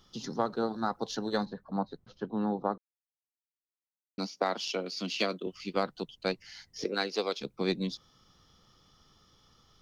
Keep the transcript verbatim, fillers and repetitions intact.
zwrócić uwagę na potrzebujących pomocy, szczególną uwagę na starsze, sąsiadów i warto tutaj sygnalizować odpowiednim